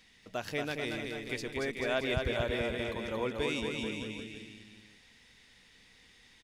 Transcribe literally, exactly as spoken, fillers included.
Cartagena que, que se puede quedar y esperar el contragolpe y, y